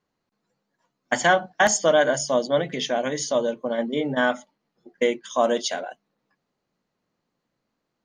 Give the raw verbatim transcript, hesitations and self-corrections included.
قطر قصد دارد از سازمان کشورهای صادرکنندهی نفت اوپک خارج شود.